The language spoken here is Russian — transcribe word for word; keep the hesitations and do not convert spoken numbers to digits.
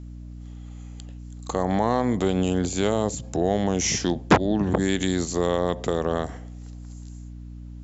команда нельзя с помощью пульверизатора